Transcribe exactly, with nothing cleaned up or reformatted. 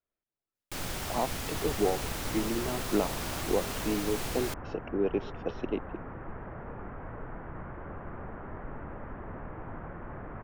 After the war, Villa Blanc was reopened as a tourist facility.